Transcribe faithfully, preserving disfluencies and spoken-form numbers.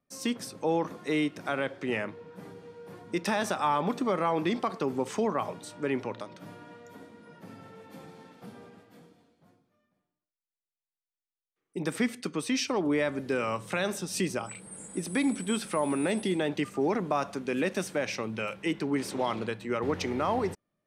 six or eight R P M. It has a multiple round impact of four rounds, very important. In the fifth position we have the France Caesar. It's being produced from nineteen ninety-four, but the latest version, the eight wheels one that you are watching now, it's